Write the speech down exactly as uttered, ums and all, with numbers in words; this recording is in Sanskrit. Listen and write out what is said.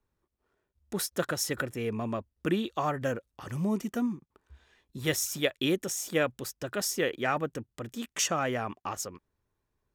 पुस्तकस्य कृते मम प्रीआर्डर् अनुमोदितम्, यस्य एतस्य पुस्तकस्य यावत् प्रतीक्षायाम् आसम्।